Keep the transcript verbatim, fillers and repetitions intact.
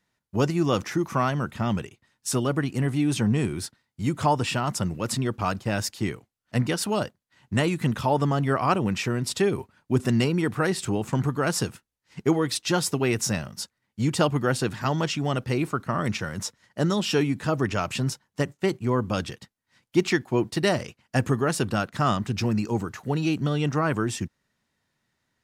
Whether you love true crime or comedy, celebrity interviews or news, you call the shots on what's in your podcast queue. And guess what? Now you can call them on your auto insurance too with the Name Your Price tool from Progressive. It works just the way it sounds. You tell Progressive how much you want to pay for car insurance, and they'll show you coverage options that fit your budget. Get your quote today at Progressive dot com to join the over twenty-eight million drivers who...